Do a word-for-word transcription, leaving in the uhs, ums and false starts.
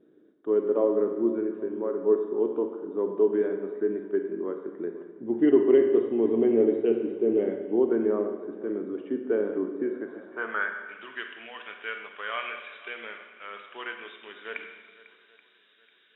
To je Dravograd, Guzerica in Mariborski otok za obdobje naslednjih petindvajset let. V okviru projekta smo zamenjali vse sisteme vodenja, sisteme zaščite, revolucijske sisteme in druge pomožne ter napajalne sisteme. Sporedno smo izvedli